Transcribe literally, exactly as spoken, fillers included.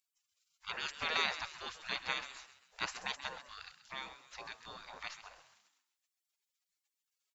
And Australia is the fourth largest destination for through Singapore investment.